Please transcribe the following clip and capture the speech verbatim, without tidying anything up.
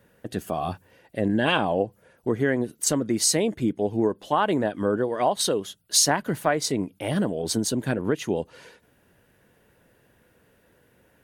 Antifa. And now we're hearing some of these same people who were plotting that murder were also sacrificing animals in some kind of ritual.